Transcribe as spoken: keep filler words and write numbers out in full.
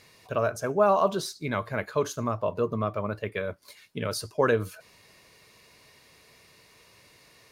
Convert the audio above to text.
at all that and say, well, I'll just, you know, kind of coach them up. I'll build them up. I want to take a, you know, a supportive